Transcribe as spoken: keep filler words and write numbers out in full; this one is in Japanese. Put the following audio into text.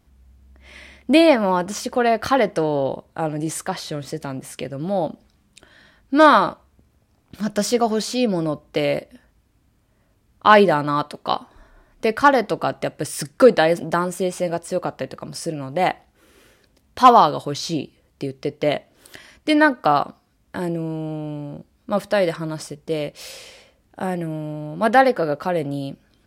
で、もう私これ彼とあのディスカッションしてたんですけども、まあ、私が欲しいものって愛だなとか、で、彼とかってやっぱりすっごい男性性が強かったりとかもするので、パワーが欲しいって言ってて、で、なんか、あのー、まあ二人で話してて、あのー、まあ誰かが彼に、